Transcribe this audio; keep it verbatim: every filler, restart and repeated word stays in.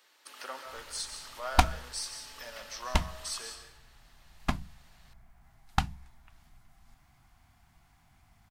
trumpets, violins, and a drum set.